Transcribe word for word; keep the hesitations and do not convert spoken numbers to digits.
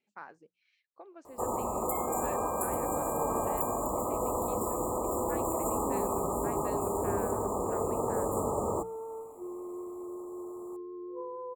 fase. Como vocês já têm muitos anos, vai, agora no projeto, vocês sentem que isso isso vai incrementando? Vai dando pra pra aumentar?